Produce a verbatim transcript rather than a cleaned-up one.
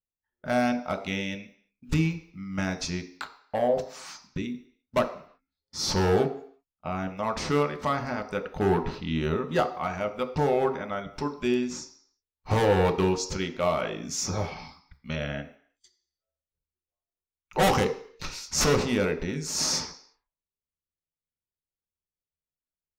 and again the magic of the button. So I'm not sure if I have that code here. Yeah, I have the code, and I'll put this. Oh, those three guys. Oh, man. Okay, so here it is.